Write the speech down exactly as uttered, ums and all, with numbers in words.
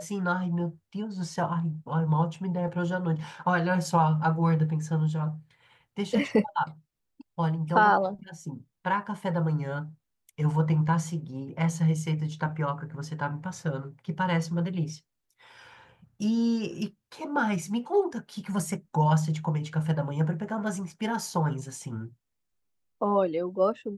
assim, ai, meu Deus do céu. Ai, ai, uma ótima ideia para hoje à noite. Olha, olha só, a gorda pensando já. Deixa eu te falar. Olha, então vamos Fala. fazer assim. Para café da manhã, eu vou tentar seguir essa receita de tapioca que você tá me passando, que parece uma delícia. E o que mais? Me conta o que que você gosta de comer de café da manhã para pegar umas inspirações, assim. Olha, eu gosto